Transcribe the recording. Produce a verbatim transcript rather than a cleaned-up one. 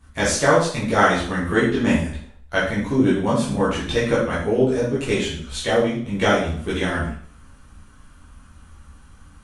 As scouts and guides were in great demand, I concluded once more to take up my old avocation of scouting and guiding for the Army.